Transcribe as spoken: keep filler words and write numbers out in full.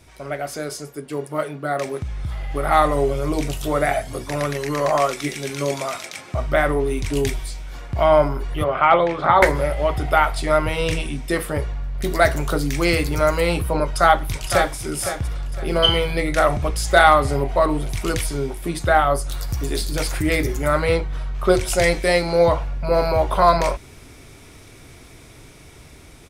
And like I said, since the Joe Budden battle with, with Hollow and a little before that, but going in real hard, getting to know my, my Battle League dudes. Um, yo, Hollow's Hollow, man. Orthodox, you know what I mean? He, he's different. People like him because he weird, you know what I mean? He from up top, he from Texas. You know what I mean? Nigga got a whole bunch of styles and parties and flips and freestyles. It's just, just creative, you know what I mean? Clip, same thing, more, more and more calmer.